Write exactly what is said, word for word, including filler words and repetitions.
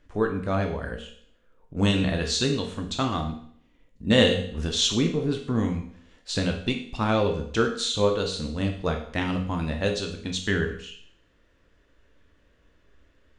important guy wires, when at a signal from Tom, Ned, with a sweep of his broom, sent a big pile of the dirt, sawdust, and lampblack down upon the heads of the conspirators.